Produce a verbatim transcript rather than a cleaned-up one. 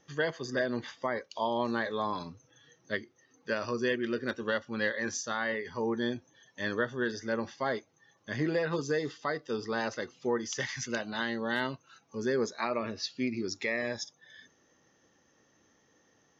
ref was letting them fight all night long. Like the Jose be looking at the ref when they're inside holding, and the referee just let them fight. Now he let Jose fight those last like forty seconds of that nine round. Jose was out on his feet. He was gassed.